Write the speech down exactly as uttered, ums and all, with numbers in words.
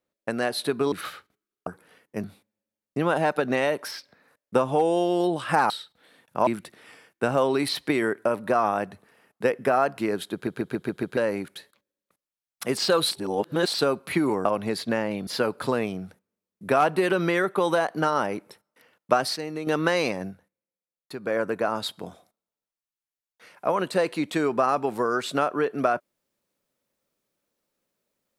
and that's to believe. And you know what happened next? The whole house believed the Holy Spirit of God that God gives to people saved. It's so still, so pure on His name, so clean. God did a miracle that night by sending a man to bear the gospel. I want to take you to a Bible verse not written by